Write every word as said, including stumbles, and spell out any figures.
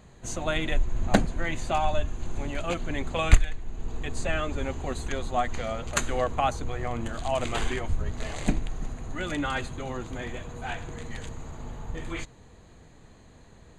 Insulated. Uh, it's very solid. When you open and close it, it sounds and of course feels like a, a door possibly on your automobile, for example. Really nice doors made at the factory here. If we